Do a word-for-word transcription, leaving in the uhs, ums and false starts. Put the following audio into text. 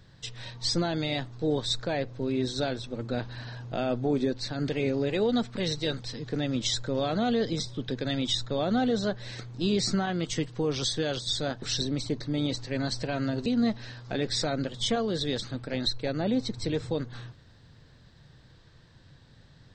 С нами по скайпу из Зальцбурга будет Андрей Илларионов, президент экономического анализа, Института экономического анализа. И с нами чуть позже свяжется бывший заместитель министра иностранных дел Александр Чал, известный украинский аналитик. Телефон